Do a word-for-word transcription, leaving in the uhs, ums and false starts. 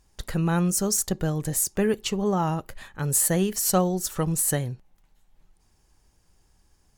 commands us to build a spiritual ark and save souls from sin.